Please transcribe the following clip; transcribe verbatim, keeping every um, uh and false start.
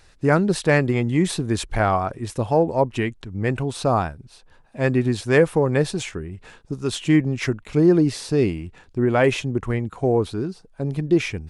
The understanding and use of this power is the whole object of mental science, and it is therefore necessary that the student should clearly see the relation between causes and conditions.